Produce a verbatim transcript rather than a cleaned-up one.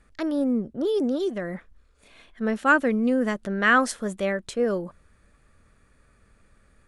I mean, me neither. And my father knew that the mouse was there too.